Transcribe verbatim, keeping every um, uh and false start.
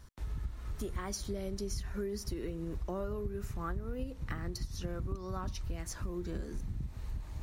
The island is host to an oil refinery and several large gas holders.